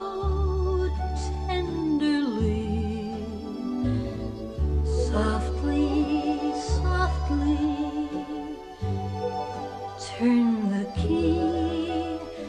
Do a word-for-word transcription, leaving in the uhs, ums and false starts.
tenderly, softly, softly, turn the key.